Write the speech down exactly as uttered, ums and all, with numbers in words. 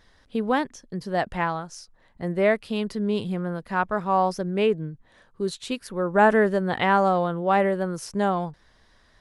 He went into that palace, and there came to meet him in the copper halls a maiden whose cheeks were redder than the aloe and whiter than the snow.